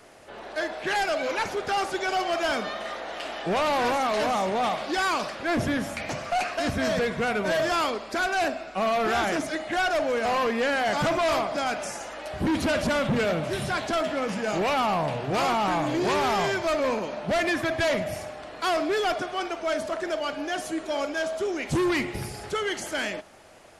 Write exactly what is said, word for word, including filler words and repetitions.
Incredible. Let's put our hands together for them. Wow, wow, wow, wow. Yo. This is this is incredible. Hey, yo, Charlie. All right. This is incredible, yo. Oh, yeah. I Come on. That. Future champions. Future champions, yeah. Wow, wow, wow. When is the date? Oh, Neil Atavon the boy is talking about next week or next two weeks. Two weeks. Two weeks time.